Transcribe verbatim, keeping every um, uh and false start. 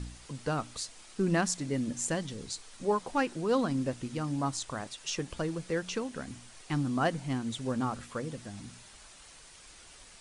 Ducks, who nested in the sedges, were quite willing that the young muskrats should play with their children, and the mud hens were not afraid of them.